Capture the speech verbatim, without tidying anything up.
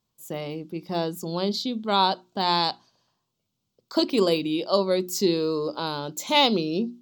say, because when she brought that cookie lady over to uh, Tammy,